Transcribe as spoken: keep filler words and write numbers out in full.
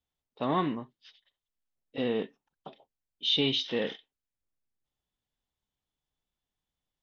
Tamam mı? Ee, şey işte